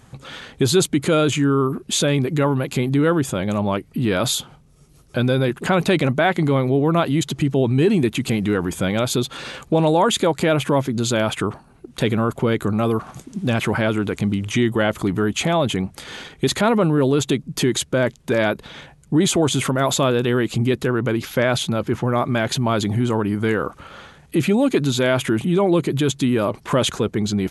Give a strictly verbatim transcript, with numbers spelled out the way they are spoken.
is this because you're saying that government can't do everything? And I'm like, yes. And then they're kind of taken aback and going, well, we're not used to people admitting that you can't do everything. And I says, well, in a large-scale catastrophic disaster, take an earthquake or another natural hazard that can be geographically very challenging, it's kind of unrealistic to expect that resources from outside that area can get to everybody fast enough if we're not maximizing who's already there. If you look at disasters, you don't look at just the uh, press clippings and the